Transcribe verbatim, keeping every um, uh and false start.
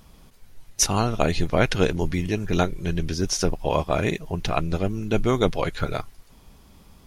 Zahlreiche weitere Immobilien gelangten in den Besitz der Brauerei, unter anderem der Bürgerbräu-Keller.